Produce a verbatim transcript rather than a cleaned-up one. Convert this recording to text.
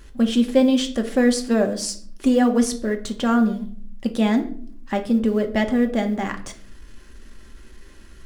When she finished the first verse, Thea whispered to Johnny, "Again? I can do it better than that."